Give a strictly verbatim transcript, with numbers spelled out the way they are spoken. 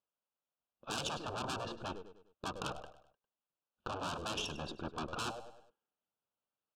Aici este vorba despre păcat. Când vorbește despre păcat,